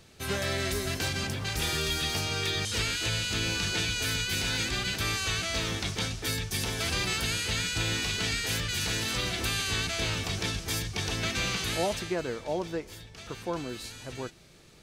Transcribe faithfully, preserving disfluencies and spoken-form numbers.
All together, all of the performers have worked